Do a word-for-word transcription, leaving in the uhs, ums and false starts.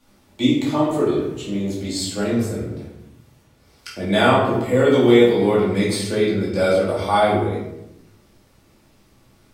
Be comforted, which means be strengthened. And now prepare the way of the Lord and make straight in the desert a highway.